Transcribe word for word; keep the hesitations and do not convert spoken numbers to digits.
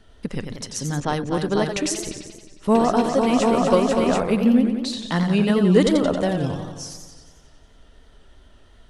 Hypnotism as I would of electricity, for of the nature of both we are ignorant, and we know little of their laws.